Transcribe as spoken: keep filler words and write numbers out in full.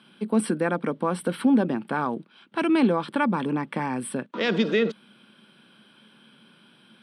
e considera a proposta fundamental para o melhor trabalho na casa. É evidente